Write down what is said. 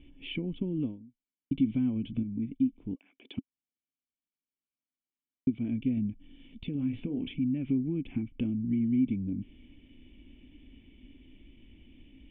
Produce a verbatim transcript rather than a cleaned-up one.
Short or long, he devoured them with equal appetite. Over again, till I thought he never would have done rereading them.